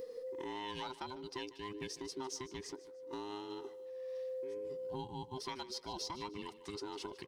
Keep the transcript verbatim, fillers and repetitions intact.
Uh, I alla fall om du tänker businessmässigt liksom. Uh, och, och, och så kan du skasa alla biljetter och sådana saker.